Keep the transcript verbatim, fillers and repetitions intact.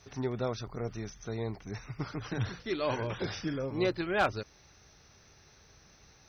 Nie udało się, akurat jest zajęty. Chwilowo. Chwilowo. Nie tym razem.